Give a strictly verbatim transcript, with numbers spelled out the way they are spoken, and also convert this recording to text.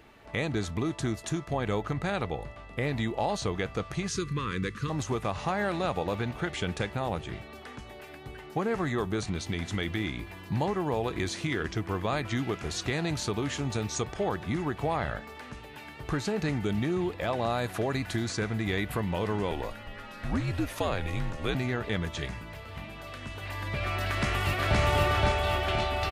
and is Bluetooth two point oh compatible. And you also get the peace of mind that comes with a higher level of encryption technology. Whatever your business needs may be, Motorola is here to provide you with the scanning solutions and support you require. Presenting the new L I forty-two seventy-eight from Motorola, redefining linear imaging.